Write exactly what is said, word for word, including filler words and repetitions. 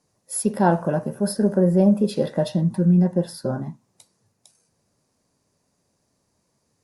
Si calcola che fossero presenti circa centomila persone.